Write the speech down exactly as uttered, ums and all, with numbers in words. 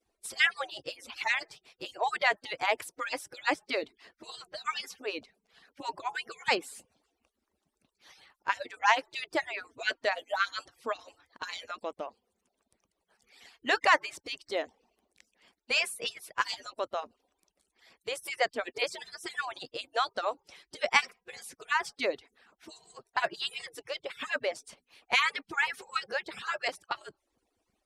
ceremony is held in order to express gratitude for the Holy Spirit for growing grace. I would like to tell you what I learned from Aenokoto. Look at this picture. This is Aenokoto. This is a traditional ceremony in Noto to express gratitude for a year's good harvest and pray for a good harvest of